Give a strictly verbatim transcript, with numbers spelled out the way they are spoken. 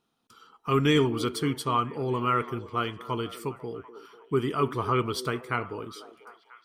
O'Neal was a two-time All-American playing college football with the Oklahoma State Cowboys.